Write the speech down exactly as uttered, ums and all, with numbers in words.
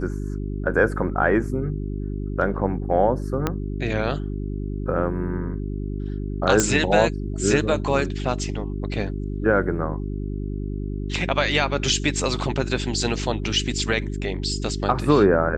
das, als erstes kommt Eisen, dann kommt Bronze. Ja. Ähm, Eisen, ah, Silber, Bronze, Silber, Silber, Gold, Platinum, okay. Ja, genau. Aber ja, aber du spielst also competitive im Sinne von, du spielst Ranked Games, das meinte ich. Ach so, ja,